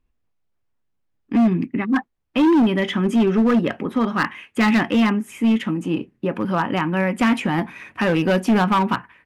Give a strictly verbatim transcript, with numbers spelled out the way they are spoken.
嗯，然后 Amy 你的成绩如果也不错的话，加上 A M C 成绩也不错，两个人加权，它有一个计算方法，